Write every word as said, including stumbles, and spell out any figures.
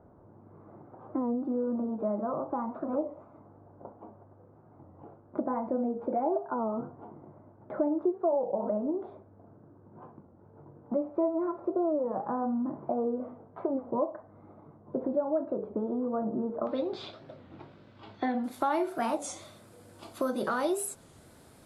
And you need a lot of bands. The bands you'll need today are twenty-four orange. This doesn't have to be um, a tree frog. If you don't want it to be, you won't use orange. Um, five red for the eyes.